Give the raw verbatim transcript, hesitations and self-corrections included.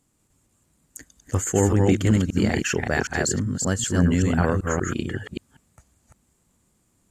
Before we begin with the actual baptism, let's renew our creed.